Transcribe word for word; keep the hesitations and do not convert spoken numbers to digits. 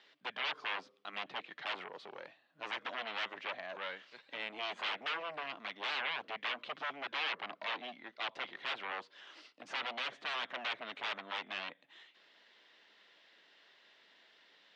the door closed, I'm going to take your Kaiser rolls away. That was like the only leverage I had. Right. And he's like, no, no, no. I'm like, yeah, yeah, dude, don't keep leaving the door open. I'll eat your, I'll take your Kaiser rolls. And so the next time I come back in the cabin late night,